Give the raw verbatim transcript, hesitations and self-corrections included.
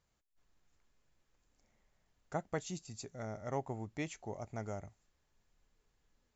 как почистить раковую печку от нагара